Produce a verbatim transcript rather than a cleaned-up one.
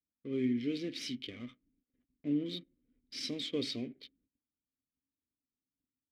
rue Joseph Sicard, onze, cent soixante